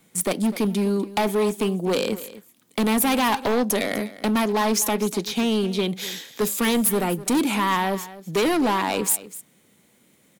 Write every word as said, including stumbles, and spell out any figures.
that you can do everything with. And as I got older and my life started to change, and the friends that I did have, their lives